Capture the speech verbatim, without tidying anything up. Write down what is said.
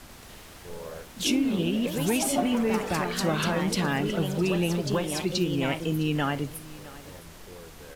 Julie recently moved back to her hometown of Wheeling, West Virginia in the United States.